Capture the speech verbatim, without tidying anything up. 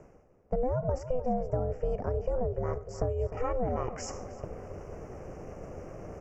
The male mosquitoes don't feed on human blood, so you can relax.